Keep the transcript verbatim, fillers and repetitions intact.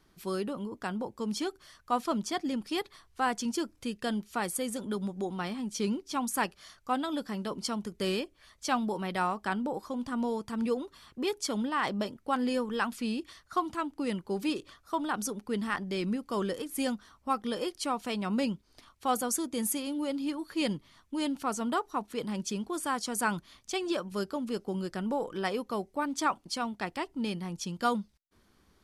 với đội ngũ cán bộ công chức có phẩm chất liêm khiết và chính trực thì cần phải xây dựng được một bộ máy hành chính trong sạch, có năng lực hành động trong thực tế. Trong bộ máy đó, cán bộ không tham ô, tham nhũng, biết chống lại bệnh quan liêu, lãng phí, không tham quyền cố vị, không lạm dụng quyền hạn để mưu cầu lợi ích riêng hoặc lợi ích cho phe nhóm mình. Phó giáo sư tiến sĩ Nguyễn Hữu Khiển, nguyên Phó Giám đốc Học viện Hành chính Quốc gia cho rằng trách nhiệm với công việc của người cán bộ là yêu cầu quan trọng trong cải cách nền hành chính công.